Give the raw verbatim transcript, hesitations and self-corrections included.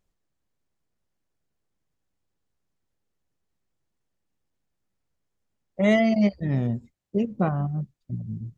É, exato.